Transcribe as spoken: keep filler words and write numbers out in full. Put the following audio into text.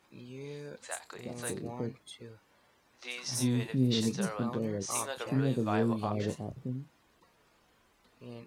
Yeah. Exactly. It's like want to. These new innovations are well, seem like a really viable option. And